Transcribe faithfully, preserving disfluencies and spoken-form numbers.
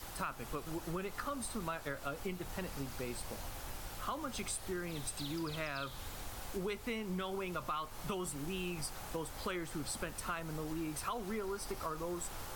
topic, but w- when it comes to my uh, independent league baseball, how much experience do you have within knowing about those leagues, those players who have spent time in the leagues? How realistic are those